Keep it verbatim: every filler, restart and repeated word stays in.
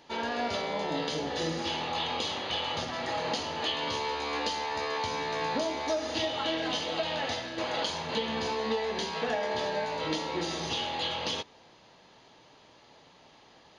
I don't forget. Don't forget this fact. Can't get it back again.